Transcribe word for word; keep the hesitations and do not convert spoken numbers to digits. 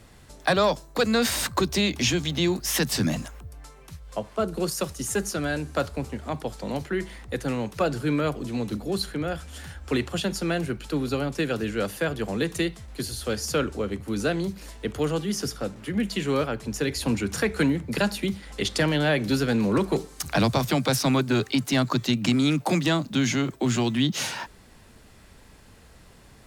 Alors, quoi de neuf côté jeux vidéo cette semaine ? Alors pas de grosses sorties cette semaine, pas de contenu important non plus, étonnamment pas de rumeurs ou du moins de grosses rumeurs. Pour les prochaines semaines, je vais plutôt vous orienter vers des jeux à faire durant l'été, que ce soit seul ou avec vos amis. Et pour aujourd'hui, ce sera du multijoueur avec une sélection de jeux très connus, gratuits, et je terminerai avec deux événements locaux. Alors parfait, on passe en mode été un côté gaming. Combien de jeux aujourd'hui ?